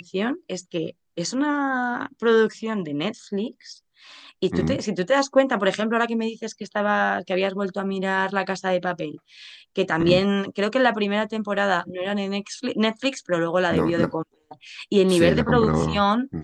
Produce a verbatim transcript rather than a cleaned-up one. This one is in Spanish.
es que es una producción de Netflix y tú te, Mm. si tú te das cuenta, por ejemplo, ahora que me dices que estaba, que habías vuelto a mirar La Casa de Papel, que Mm. también creo que en la primera temporada no era de Netflix, Netflix, pero luego la No, debió de la- comprar. Y el nivel sí, de la compró. producción Mm.